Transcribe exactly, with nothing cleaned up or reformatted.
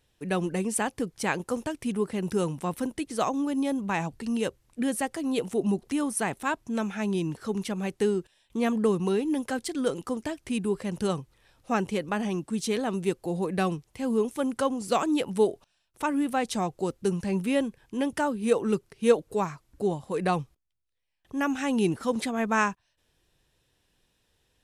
Hội đồng đánh giá thực trạng công tác thi đua khen thưởng và phân tích rõ nguyên nhân, bài học kinh nghiệm, đưa ra các nhiệm vụ, mục tiêu, giải pháp năm hai nghìn không trăm hai mươi tư nhằm đổi mới, nâng cao chất lượng công tác thi đua khen thưởng, hoàn thiện ban hành quy chế làm việc của hội đồng theo hướng phân công rõ nhiệm vụ, phát huy vai trò của từng thành viên, nâng cao hiệu lực, hiệu quả của hội đồng. Năm hai nghìn không trăm hai mươi ba,